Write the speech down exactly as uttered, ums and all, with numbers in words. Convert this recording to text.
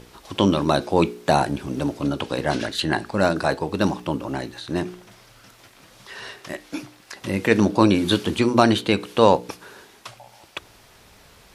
ほとんどの場合こういった日本でもこんなとこ選んだりしない。これは外国でもほとんどないですね。ええけれどもこういうふうにずっと順番にしていくと